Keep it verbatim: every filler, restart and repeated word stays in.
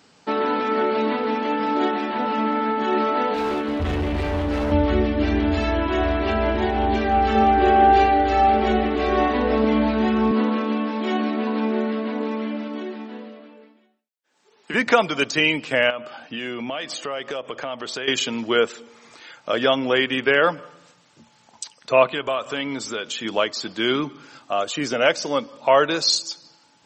If you come to the teen camp, you might strike up a conversation with a young lady there, talking about things that she likes to do. Uh, she's an excellent artist.